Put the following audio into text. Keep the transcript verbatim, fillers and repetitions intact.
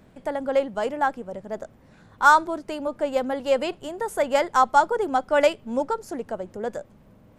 தளங்களில் வைரலாகி வருகிறது. ஆம்பூர் திமுக எம்எல்ஏவின் இந்த செயல் அப்பகுதி மக்களை முகம் சுளிக்க வைத்துள்ளது.